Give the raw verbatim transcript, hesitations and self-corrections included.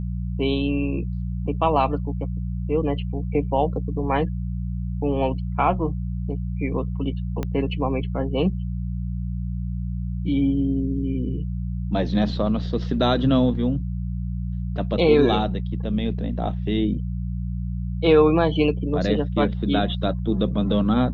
sem, sem palavras com o que aconteceu, né? Tipo, revolta e tudo mais, com outros casos que outros políticos estão tendo ultimamente com a gente. E. Mas não é só na sua cidade, não, viu? Tá pra todo eu, lado aqui também, o trem tá feio. Eu imagino que não Parece seja só que a aqui. cidade tá tudo abandonada.